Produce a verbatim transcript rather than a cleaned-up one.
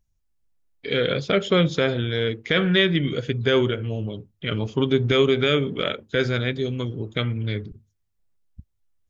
آه، أسألك سؤال سهل، كم نادي بيبقى في الدوري عموما؟ يعني المفروض الدوري ده بيبقى كذا نادي، هما بيبقوا كام نادي؟